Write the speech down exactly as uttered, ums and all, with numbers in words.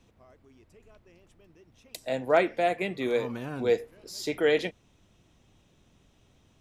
And right back into it oh, man. with Secret Agent.